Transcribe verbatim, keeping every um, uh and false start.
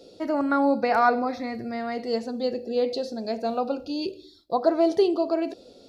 అయితే ఉన్నాము ఆల్మోస్ట్ అయితే మేమైతే ఎస్ఎంపీ అయితే క్రియేట్ చేస్తున్నాం గైస్. దాని లోపలికి ఒకరు వెళ్తే ఇంకొకరు అయితే